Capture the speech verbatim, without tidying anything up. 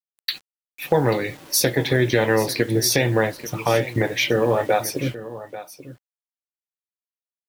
Formally, the Secretary-General is given the same rank as a High Commissioner or Ambassador.